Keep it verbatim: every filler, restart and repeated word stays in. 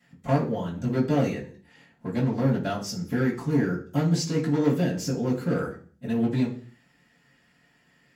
Part one, the rebellion. We're going to learn about some very clear, unmistakable events that will occur, and it will be